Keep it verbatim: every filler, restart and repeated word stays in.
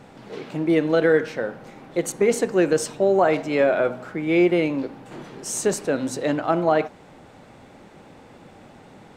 It can be in literature. It's basically this whole idea of creating systems, and unlike